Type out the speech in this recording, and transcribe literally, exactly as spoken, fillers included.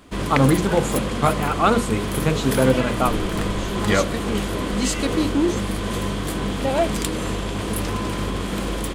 on a reasonable foot. Honestly, potentially better than I thought we would. Yep.